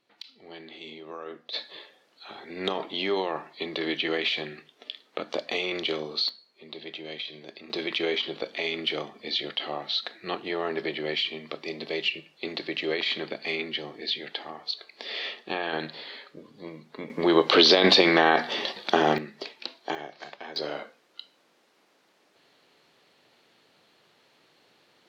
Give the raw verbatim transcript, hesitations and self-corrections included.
when he wrote, uh, not your individuation, but the angel's individuation. The individuation of the angel is your task. Not your individuation, but the individu- individuation of the angel is your task. And we were presenting that um, uh, as a